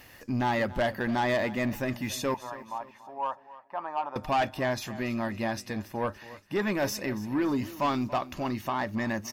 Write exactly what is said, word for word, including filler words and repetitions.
Naya Becker. Naya, again, thank you so very much for coming onto the podcast, for being our guest, and for giving us a really fun about twenty-five minutes